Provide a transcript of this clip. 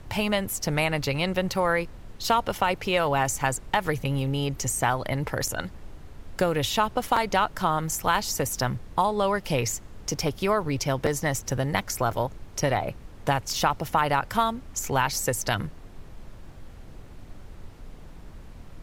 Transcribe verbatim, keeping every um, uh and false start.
payments to managing inventory, Shopify P O S has everything you need to sell in person. Go to shopify.com slash system, all lowercase, to take your retail business to the next level today. That's shopify.com slash system.